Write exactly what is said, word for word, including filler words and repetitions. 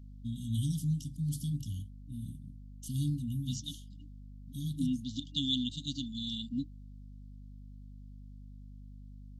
الهدف ان انت تكون مستمتع فاهم اللي هو صح بالضبط. ولا فكره